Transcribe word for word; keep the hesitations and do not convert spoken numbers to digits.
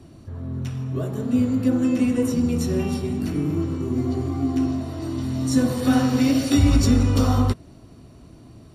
ว่าตอนนี้กำลังดีแต่ที่มีเธอเคียงคู่จะฟังดีๆจะบอก